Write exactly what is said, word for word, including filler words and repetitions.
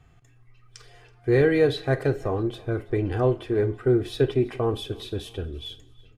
Various hackathons have been held to improve city transit systems.